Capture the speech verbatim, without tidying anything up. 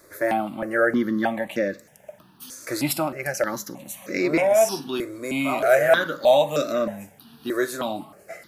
fan when you're an even younger kid? Because you still, you guys are all still just babies. Probably me. I had all the um, the original